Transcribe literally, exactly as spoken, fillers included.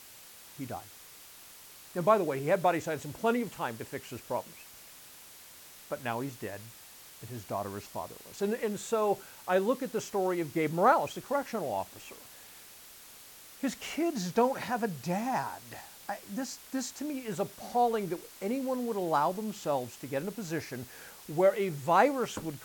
he died. And by the way, he had body science and plenty of time to fix his problems. But now he's dead, and his daughter is fatherless. And, and so I look at the story of Gabe Morales, the correctional officer. His kids don't have a dad. I, this, this to me is appalling that anyone would allow themselves to get in a position where a virus would